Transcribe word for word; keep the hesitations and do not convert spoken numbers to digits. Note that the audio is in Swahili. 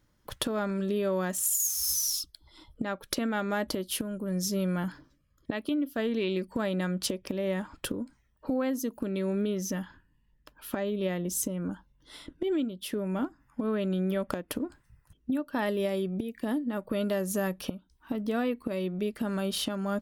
kutoa mlio wa na kutema mate chungu nzima. Lakini faili ilikuwa inamchekelea tu. Huwezi kuniumiza, faili alisema. Mimi ni chuma, wewe ni nyoka tu. Nyoka aliaibika na kuenda zake. Hajawahi kuaibika maisha mwake.